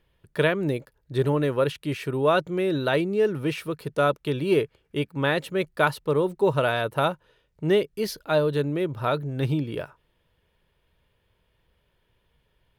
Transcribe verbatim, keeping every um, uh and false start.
Kramnik, जिन्होंने वर्ष की शुरुआत में लाइनियल विश्व खिताब के लिए एक मैच में कास्परोव को हराया था, ने इस आयोजन में भाग नहीं लिया।